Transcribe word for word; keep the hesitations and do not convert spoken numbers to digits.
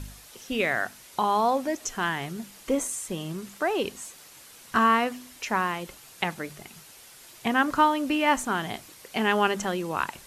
hear all the time this same phrase. I've tried everything, and I'm calling B S on it, and I want to tell you why.